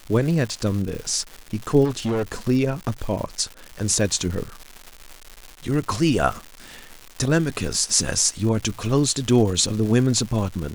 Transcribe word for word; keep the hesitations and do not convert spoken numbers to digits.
When he had done this, he called Euryclea apart and said to her, "Euryclea, Telemachus says you are to close the doors of the women's apartment